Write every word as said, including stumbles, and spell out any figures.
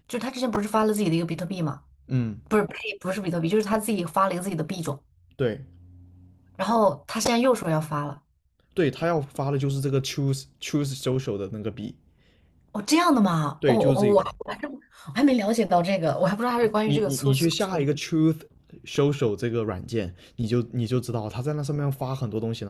就他之前不是发了自己的一个比特币嘛？嗯，不是，呸，不是比特币，就是他自己发了一个自己的币种，对然后他现在又说要发了。对，他要发的就是这个 Choose Choose Social 的那个币，哦，这样的吗？哦对，就是哦，我这个。我还是我还没了解到这个，我还不知道他是关于这个措你你你去下一个 施措施。Truth Social 这个软件，你就你就知道他在那上面发很多东西，